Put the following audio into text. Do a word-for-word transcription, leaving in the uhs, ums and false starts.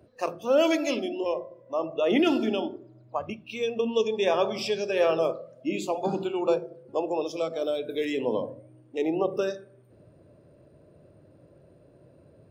കർത്താവിങ്കിൽ നിന്ന് നാം ദൈനംദിനം പഠിക്കേണ്ടുന്നതിൻ്റെ ആവശ്യകതയാണ് ഈ സംഭവത്തിലൂടെ നമുക്ക് മനസ്സിലാക്കാനായിട്ട് കഴിയുന്നത്. ഞാൻ ഇന്നത്തെ